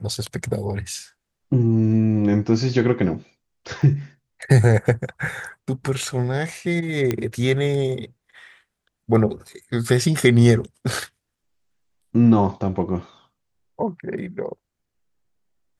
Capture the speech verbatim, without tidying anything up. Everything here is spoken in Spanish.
los espectadores. Mm, entonces yo creo que no. Tu personaje tiene, bueno, es ingeniero. No, tampoco. Ok, no.